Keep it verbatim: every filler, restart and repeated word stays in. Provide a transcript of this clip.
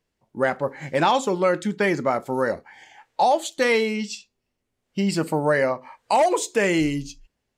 rapper. And I also learned two things about Pharrell. Off stage, he's a Pharrell. On stage,